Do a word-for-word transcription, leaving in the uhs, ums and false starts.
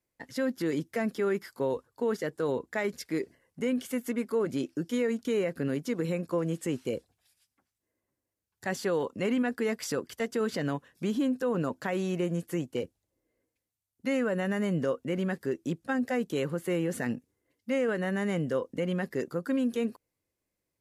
小中一貫教育校、校舎等改築、電気設備工事請負契約の一部変更について、仮称練馬区役所北庁舎の備品等の買い入れについて、令和ななねんど練馬区一般会計補正予算、令和ななねんど練馬区国民健康